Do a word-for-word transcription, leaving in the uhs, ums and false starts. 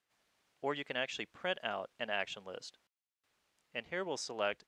or you can actually print out an action list. And here we'll select